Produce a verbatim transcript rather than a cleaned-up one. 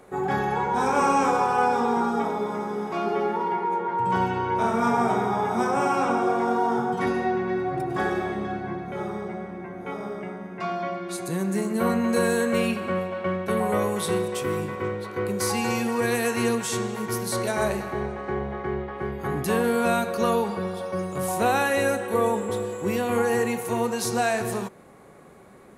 Standing underneath the rows of trees, I can see where the ocean meets the sky. Under our clothes, a fire grows. We are ready for this life of